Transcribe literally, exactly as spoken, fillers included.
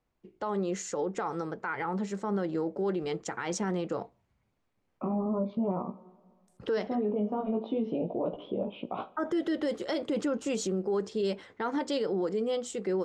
到你手掌那么大，然后它是放到油锅里面炸一下那种。哦，这样。对，那有点像一个巨型锅贴是吧？啊，对对对，就哎对，就是巨型锅贴。然后它这个，我今天去给我